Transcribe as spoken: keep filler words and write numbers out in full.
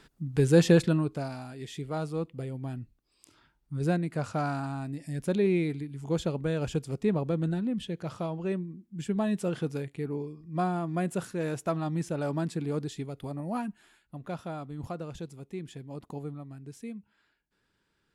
בזה שיש לנו את הישיבה הזאת ביומן. וזה אני ככה, אני, יצא לי לפגוש הרבה ראשי צוותים, הרבה מנהלים שככה אומרים, בשביל מה אני צריך את זה? כאילו, מה, מה אני צריך סתם להעמיס על היומן שלי עוד ישיבת one on one? גם ככה, במיוחד הראשי צוותים שהם מאוד קרובים למהנדסים.